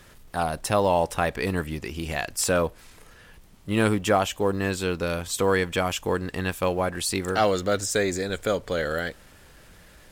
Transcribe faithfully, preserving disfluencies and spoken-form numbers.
uh, tell-all type interview that he had. So, you know who Josh Gordon is, or the story of Josh Gordon, N F L wide receiver? I was about to say he's an N F L player, right?